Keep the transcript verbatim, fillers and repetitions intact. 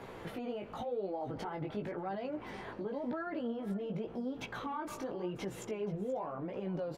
feeding it coal all the time to keep it running. Little birdies need to eat constantly to stay warm in those